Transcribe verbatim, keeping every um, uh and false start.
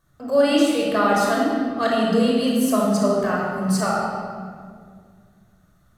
गोरी स्वीकार्छन् अनि दुईबिच सम्झौता हुन्छ।